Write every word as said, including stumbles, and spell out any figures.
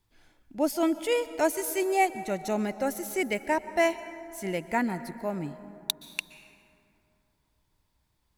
Bosomtwi tɔsisi nye dzɔdzɔme tɔsisi ɖeka pɛ si le Ghana dukɔ me.